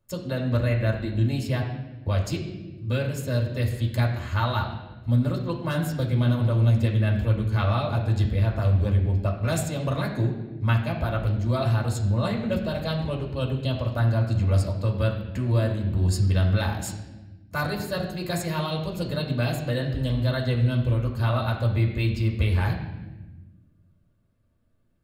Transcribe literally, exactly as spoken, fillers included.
dan beredar di Indonesia wajib bersertifikat halal. Menurut Lukman, sebagaimana Undang-Undang Jaminan Produk Halal atau J P H tahun dua ribu empat belas yang berlaku, maka para penjual harus mulai mendaftarkan produk-produknya per tanggal tujuh belas Oktober dua ribu sembilan belas. Tarif sertifikasi halal pun segera dibahas Badan Penyelenggara Jaminan Produk Halal atau B P J P H